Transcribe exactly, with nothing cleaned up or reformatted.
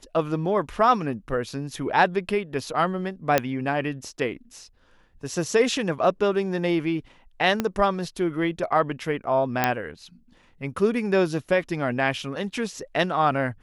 of the more prominent persons who advocate disarmament by the United States, the cessation of upbuilding the Navy, and the promise to agree to arbitrate all matters, including those affecting our national interests and honor,